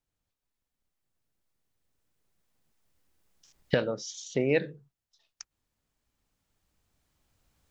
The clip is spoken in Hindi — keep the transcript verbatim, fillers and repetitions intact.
चलो शेर।